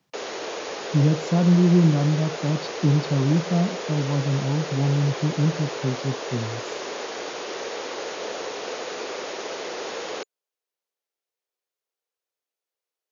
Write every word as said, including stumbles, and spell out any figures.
He had suddenly remembered that, in Teresa, there was an old woman who interpreted dreams.